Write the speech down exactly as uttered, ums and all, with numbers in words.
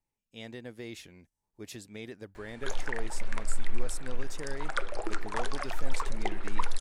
and innovation, which has made it the brand of choice amongst the U S military, the global defense community,